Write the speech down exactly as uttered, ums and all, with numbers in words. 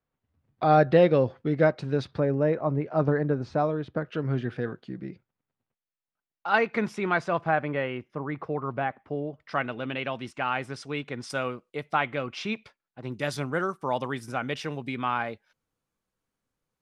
Uh, Daigle, we got to this play late on the other end of the salary spectrum. Who's your favorite Q B? I can see myself having a three quarterback pool, trying to eliminate all these guys this week. And so if I go cheap, I think Desmond Ridder, for all the reasons I mentioned, will be my